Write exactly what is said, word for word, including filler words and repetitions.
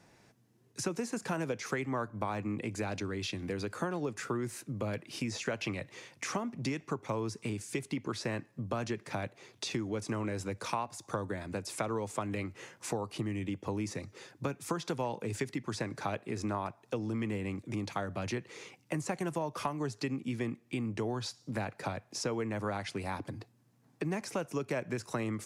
So this is kind of a trademark Biden exaggeration. There's a kernel of truth, but he's stretching it. Trump did propose a fifty percent budget cut to what's known as the COPS program. That's federal funding for community policing. But first of all, a fifty percent cut is not eliminating the entire budget. And second of all, Congress didn't even endorse that cut, so it never actually happened. Next, let's look at this claim